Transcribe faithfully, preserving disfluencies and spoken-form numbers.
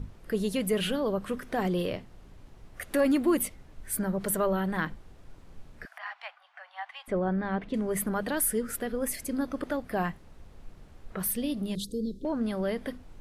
ее держала вокруг талии. «Кто-нибудь!» — снова позвала она. Когда опять никто не ответил, она откинулась на матрас и уставилась в темноту потолка. Последнее, что напомнила, это